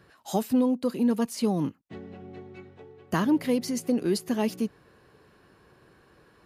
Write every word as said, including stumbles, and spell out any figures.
Hoffnung durch Innovation. Darmkrebs ist in Österreich die